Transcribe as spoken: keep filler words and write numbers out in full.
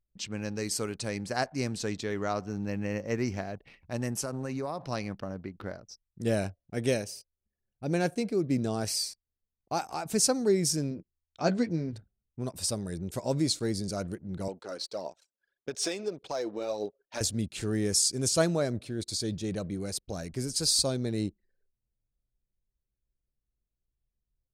and these sort of teams at the M C G rather than at Etihad, and then suddenly you are playing in front of big crowds. Yeah, I guess. I mean, I think it would be nice. I, I for some reason, I'd written, well, not for some reason, for obvious reasons, I'd written Gold Coast off. But seeing them play well has me curious, in the same way I'm curious to see G W S play, because it's just so many